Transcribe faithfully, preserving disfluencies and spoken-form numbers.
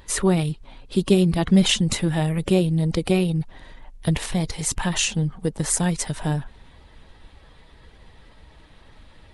sway, he gained admission to her again and again, and fed his passion with the sight of her.